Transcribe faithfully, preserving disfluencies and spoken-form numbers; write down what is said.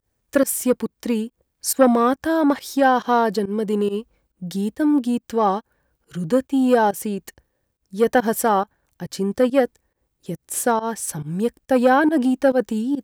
मित्रस्य पुत्री स्वमातामह्याः जन्मदिने गीतं गीत्वा रुदती आसीत्, यतः सा अचिन्तयत् यत् सा सम्यक्तया न गीतवती इति।